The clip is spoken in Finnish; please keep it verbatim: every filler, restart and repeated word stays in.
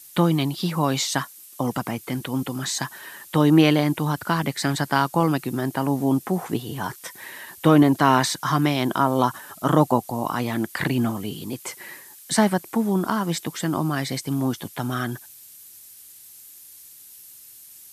toinen hihoissa, olkapäitten tuntumassa, toi mieleen tuhatkahdeksansataakolmekymmentäluvun puhvihihat, toinen taas hameen alla rokokoajan krinoliinit, saivat puvun aavistuksenomaisesti muistuttamaan